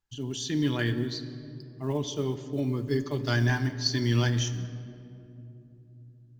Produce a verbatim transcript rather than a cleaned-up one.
So simulators are also a form of vehicle dynamic simulation.